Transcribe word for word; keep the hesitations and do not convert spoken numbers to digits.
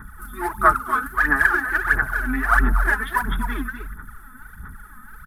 وقد يعني هذا الشيء يعني هذا الشيء شديد